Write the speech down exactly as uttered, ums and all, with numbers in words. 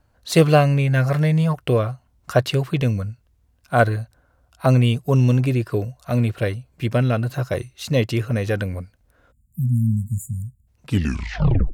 जेब्ला आंनि नागारनायनि अक्ट'आ खाथियाव फैदोंमोन आरो आंनि उनमोनगिरिखौ आंनिफ्राय बिबान लानो थाखाय सिनायथि होनाय जादोंमोन, अब्ला आंनि गोसोआ गिलिर जादोंमोन।